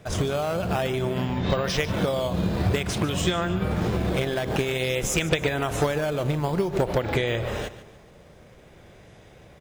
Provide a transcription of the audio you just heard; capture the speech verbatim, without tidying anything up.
En la ciudad hay un proyecto de exclusión en la que siempre quedan afuera los mismos grupos, porque